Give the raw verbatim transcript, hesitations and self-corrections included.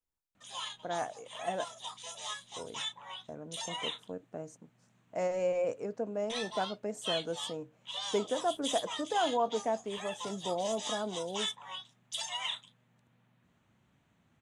Pra, ela, foi, ela me contou que foi péssimo. É, eu também estava pensando assim, tem tanto aplicativo, tu tem algum aplicativo assim bom para música?